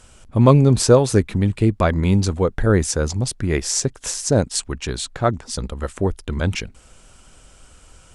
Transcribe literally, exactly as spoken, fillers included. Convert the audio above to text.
Among themselves, they communicate by means of what Perry says must be a sixth sense, which is cognizant of a fourth dimension.